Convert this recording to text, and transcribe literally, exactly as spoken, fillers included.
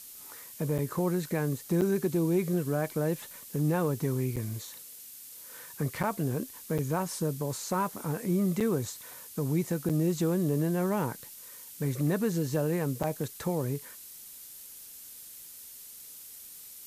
Bij Cordes gaan stillige doegans raak leef de nauwe doegans. Een kabinet bij dat ze bosaf aan een duwis de witte genizoen in Irak. Bij nebbezazeli en bakkers Tory